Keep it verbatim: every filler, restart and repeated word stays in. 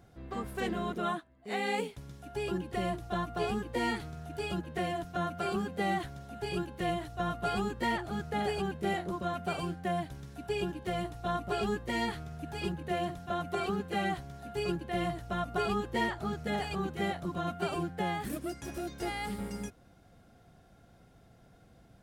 Buffet-noodler, ei, ute, papa, ute, ute, papa, ute, ute, papa, ute, ute, ute, papa, ute, ute, papa, ute, ute, papa, ute, ute, papa, ute, ute, ute, papa, ute.